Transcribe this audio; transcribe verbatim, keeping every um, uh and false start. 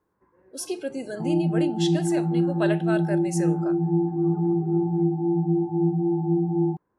उसकी प्रतिद्वंदी ने बड़ी मुश्किल से अपने को पलटवार करने से रोका।